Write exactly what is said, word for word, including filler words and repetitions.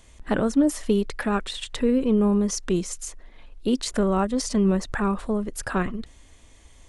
At Ozma's feet crouched two enormous beasts, each the largest and most powerful of its kind.